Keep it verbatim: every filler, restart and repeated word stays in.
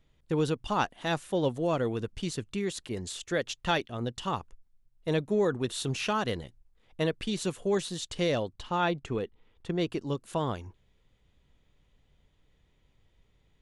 There was a pot half full of water with a piece of deerskin stretched tight on the top, and a gourd with some shot in it, and a piece of horse's tail tied to it to make it look fine.